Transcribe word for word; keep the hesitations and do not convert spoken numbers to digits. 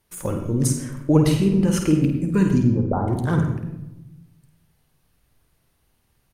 von uns und heben das gegenüberliegende Bein an.